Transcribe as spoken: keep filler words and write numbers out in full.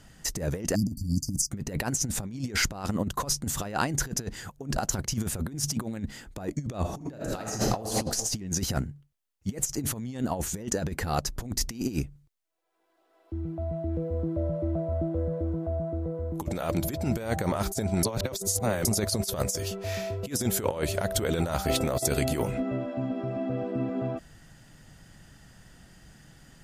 Der Welterbekontingent mit der ganzen Familie sparen und kostenfreie Eintritte und attraktive Vergünstigungen bei über hundertdreißig Ausflugszielen sichern. Jetzt informieren auf welterbecard punkt de. Guten Abend Wittenberg am achtzehnten Herbst zweitausendsechsundzwanzig. Hier sind für euch aktuelle Nachrichten aus der Region.